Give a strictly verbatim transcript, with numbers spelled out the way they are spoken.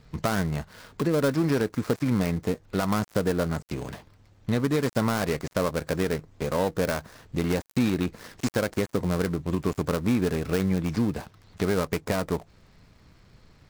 campagna, poteva raggiungere più facilmente la massa della nazione. Nel vedere Samaria che stava per cadere per opera degli Assiri, si sarà chiesto come avrebbe potuto sopravvivere il regno di Giuda, che aveva peccato